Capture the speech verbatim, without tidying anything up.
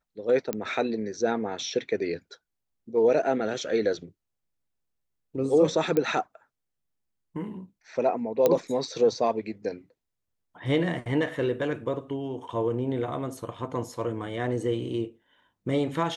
لغاية أما حل النزاع مع الشركة ديت بورقة ملهاش أي لازمة، هو بالظبط. صاحب الحق. مم. فلا الموضوع ده في بص، مصر صعب جدا. هنا هنا خلي بالك برضو قوانين العمل صراحة صارمة، يعني زي ايه؟ ما ينفعش